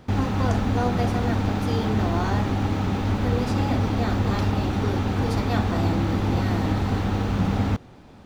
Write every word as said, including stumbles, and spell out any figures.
เราเปิดเราไปสมัครก็จริงแต่ว่ามันไม่ใช่อย่างที่อยากได้ไงคือคือฉันอยากไปอันนี้